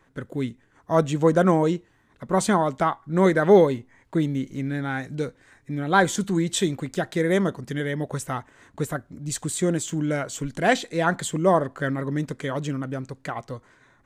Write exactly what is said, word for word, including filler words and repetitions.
per cui oggi voi da noi, la prossima volta noi da voi, quindi in una, in una live su Twitch in cui chiacchiereremo e continueremo questa, questa discussione sul, sul trash e anche sull'horror, che è un argomento che oggi non abbiamo toccato.